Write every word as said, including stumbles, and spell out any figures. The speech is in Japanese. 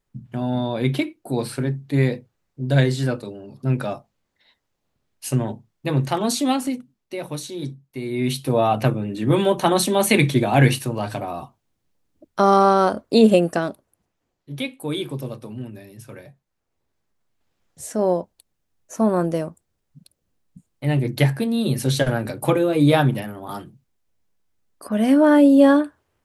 ああ、え、結構それって大事だと思う。なんか、その、でも楽しませてほしいっていう人は多分自分も楽しませる気がある人だから、ああ、いい変換。結構いいことだと思うんだよね、それ。そう。そうなんだよ。え、なんか逆に、そしたらなんかこれは嫌みたいなのはあんの？これは嫌。